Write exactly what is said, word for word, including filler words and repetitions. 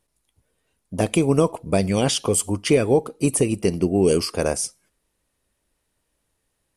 Dakigunok baino askoz gutxiagok hitz egiten dugu euskaraz.